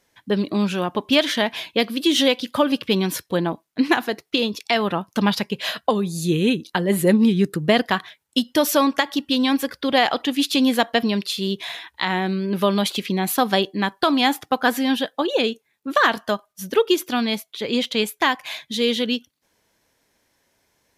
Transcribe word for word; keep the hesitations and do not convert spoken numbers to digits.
bym użyła. Po pierwsze, jak widzisz, że jakikolwiek pieniądz wpłynął, nawet pięć euro, to masz takie ojej, ale ze mnie youtuberka. I to są takie pieniądze, które oczywiście nie zapewnią ci um, wolności finansowej, natomiast pokazują, że ojej, warto. Z drugiej strony jest, jeszcze jest tak, że jeżeli